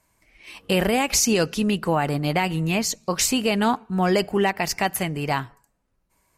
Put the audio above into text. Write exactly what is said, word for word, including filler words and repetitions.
Erreakzio kimikoaren eraginez, oxigeno molekulak askatzen dira.